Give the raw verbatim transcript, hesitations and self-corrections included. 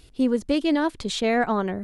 He was big enough to share honor.